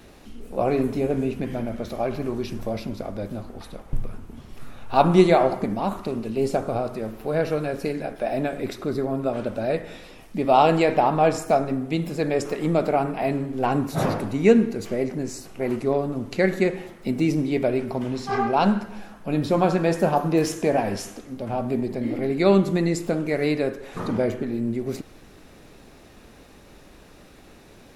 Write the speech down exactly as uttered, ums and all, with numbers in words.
orientiere mich mit meiner pastoraltheologischen Forschungsarbeit nach Osteuropa. Haben wir ja auch gemacht, und der Lesacker hat ja vorher schon erzählt, bei einer Exkursion war er dabei. Wir waren ja damals dann im Wintersemester immer dran, ein Land zu studieren, das Verhältnis Religion und Kirche in diesem jeweiligen kommunistischen Land. Und im Sommersemester haben wir es bereist. Und dann haben wir mit den Religionsministern geredet, zum Beispiel in Jugoslawien.